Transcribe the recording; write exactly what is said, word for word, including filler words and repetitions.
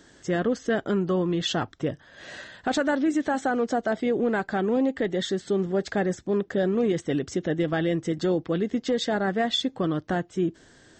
rusă în două mii șapte. Așadar, vizita s-a anunțat a fi una canonică, deși sunt voci care spun că nu este lipsită de valențe geopolitice și ar avea și conotații